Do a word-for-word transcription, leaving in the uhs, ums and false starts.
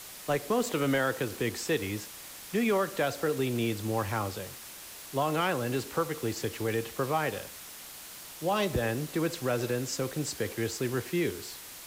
Like most of America's big cities, New York desperately needs more housing. Long Island is perfectly situated to provide it. Why, then, do its residents so conspicuously refuse?